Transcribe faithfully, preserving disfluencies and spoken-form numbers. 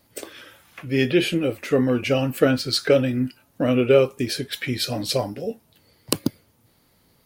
The addition of drummer John Francis Gunning rounded out the six-piece ensemble.